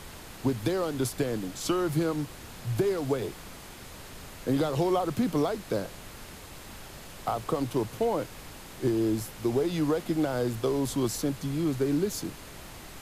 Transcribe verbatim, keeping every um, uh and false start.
with their understanding, serve him their way. And you got a whole lot of people like that. I've come to a point is the way you recognize those who are sent to you is they listen.